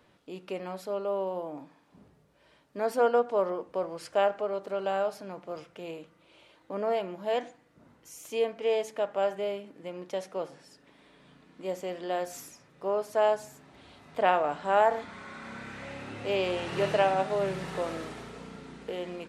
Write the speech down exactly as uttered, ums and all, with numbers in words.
y que no solo, no solo por, por buscar por otro lado, sino porque uno de mujer siempre es capaz de, de muchas cosas, de hacer las cosas, trabajar. Eh, yo trabajo en, con, en mi